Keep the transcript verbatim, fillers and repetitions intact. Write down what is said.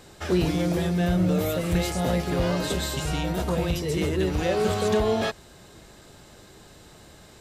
We remember a face like yours, you seem acquainted with those doors.